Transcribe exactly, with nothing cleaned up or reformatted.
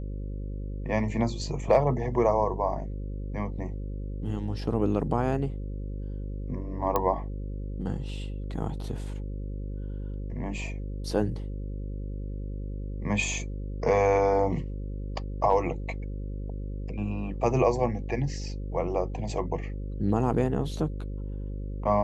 يعني في ناس بس في الأغلب بيحبوا يلعبوا أربعة، يعني اتنين واتنين. هي مشهورة بالأربعة يعني. مم، أربعة. ماشي كده واحد صفر. ماشي. سألني. مش أه... هقول لك، البادل أصغر من التنس ولا التنس أكبر؟ الملعب يعني قصدك؟ اه.